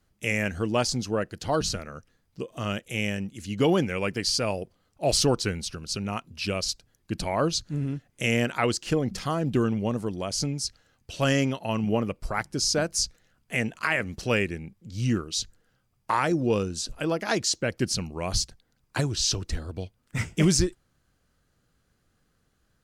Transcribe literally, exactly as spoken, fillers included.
and her lessons were at Guitar Center. Uh, and if you go in there, like they sell all sorts of instruments, so not just guitars. Mm-hmm. And I was killing time during one of her lessons playing on one of the practice sets, and I haven't played in years. I was I like I expected some rust. I was so terrible. It was